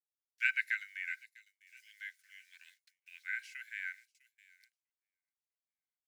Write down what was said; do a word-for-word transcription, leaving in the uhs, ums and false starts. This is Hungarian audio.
Ennek ellenére, ennek ellenére, nélkül maradt az első helyen.